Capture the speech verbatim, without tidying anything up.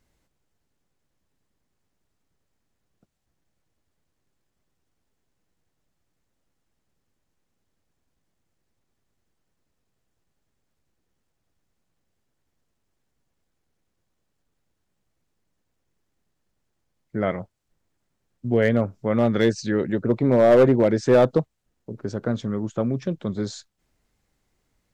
Claro. Bueno, bueno, Andrés, yo, yo creo que me voy a averiguar ese dato, porque esa canción me gusta mucho, entonces